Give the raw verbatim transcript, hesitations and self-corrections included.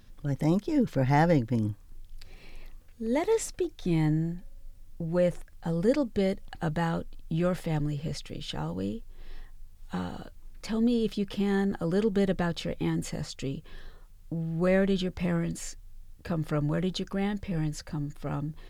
Well, thank you for having me. Let us begin with a little bit about your family history, shall we? Uh, tell me, if you can, a little bit about your ancestry. Where did your parents come from? Where did your grandparents come from?